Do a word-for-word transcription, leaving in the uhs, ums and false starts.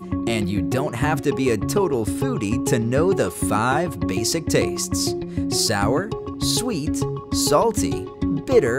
And you don't have to be a total foodie to know the five basic tastes: sour, sweet, salty, bitter,